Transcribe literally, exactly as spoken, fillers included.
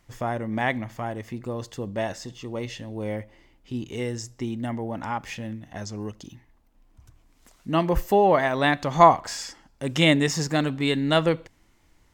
or magnified if he goes to a bad situation where he is the number one option as a rookie. Number four, Atlanta Hawks. Again, this is going to be another